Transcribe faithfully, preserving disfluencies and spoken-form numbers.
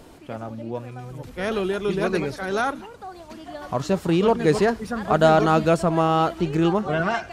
Cara buang ini. Oke, lu lihat lu lihat dengan Skylar. Harusnya free load guys ya. Ada naga sama Tigreal mah.